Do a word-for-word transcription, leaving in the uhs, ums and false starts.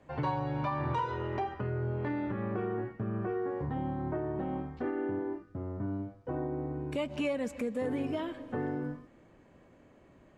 ¿Qué quieres que te diga?